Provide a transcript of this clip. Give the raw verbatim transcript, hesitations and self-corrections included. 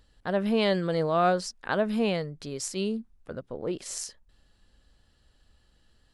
Out of hand, Moneylaws. Out of hand, do you see? For the police.